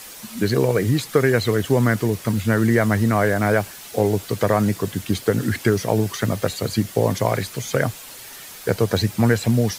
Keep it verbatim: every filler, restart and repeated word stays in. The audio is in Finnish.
Ja silloin oli historia, se oli Suomeen tullut tämmöisenä ylijäämähinaajana ja ollut tota rannikkotykistön yhteysaluksena tässä Sipoon saaristossa ja, ja tota sit monessa muussa